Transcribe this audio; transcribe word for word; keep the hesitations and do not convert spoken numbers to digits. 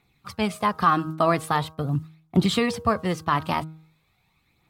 Talkspace.com forward slash boom. And to show your support for this podcast,